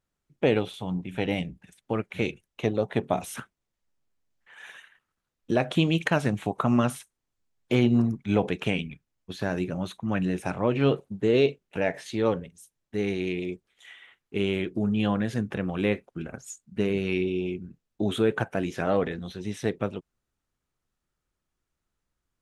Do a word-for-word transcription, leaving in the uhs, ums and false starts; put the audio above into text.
pero son diferentes. ¿Por qué? ¿Qué es lo que pasa? La química se enfoca más en lo pequeño, o sea, digamos como en el desarrollo de reacciones, de eh, uniones entre moléculas, de uso de catalizadores. No sé si sepas lo